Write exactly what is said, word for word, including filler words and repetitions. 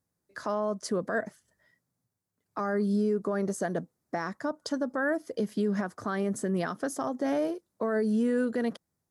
called to a birth. Are you going to send a backup to the birth if you have clients in the office all day? Or are you going to